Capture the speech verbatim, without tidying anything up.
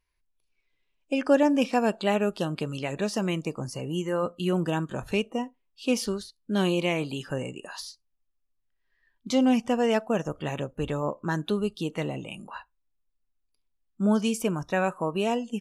El Corán dejaba claro que, aunque milagrosamente concebido y un gran profeta, Jesús no era el Hijo de Dios. Yo no estaba de acuerdo, claro, pero mantuve quieta la lengua. Moody se mostraba jovial,